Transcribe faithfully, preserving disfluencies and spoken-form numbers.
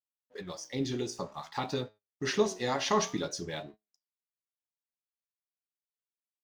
in Los Angeles verbracht hatte, beschloss er, Schauspieler zu werden.